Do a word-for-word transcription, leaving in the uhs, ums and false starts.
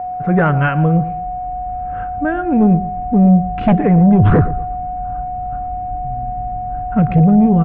สักอย่างอะมึงแม่งมึงมึงคิดเองมึงอยู่หัดคิดมึงอยู่